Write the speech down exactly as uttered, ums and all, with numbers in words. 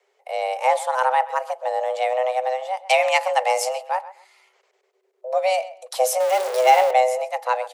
Ee, en son arabayı park etmeden önce, evin önüne gelmeden önce, evim yakında benzinlik var. Bu bir kesindir, giderim benzinlikte tabii ki